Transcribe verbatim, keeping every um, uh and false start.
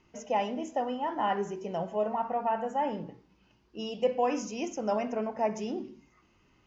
que ainda estão em análise, que não foram aprovadas ainda. E depois disso, não entrou no CADIM,